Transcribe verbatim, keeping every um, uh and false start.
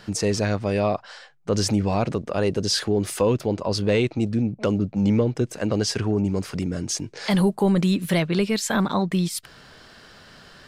En zij zeggen van ja, dat is niet waar, dat, allee, dat is gewoon fout, want als wij het niet doen, dan doet niemand het en dan is er gewoon niemand voor die mensen. En hoe komen die vrijwilligers aan al die...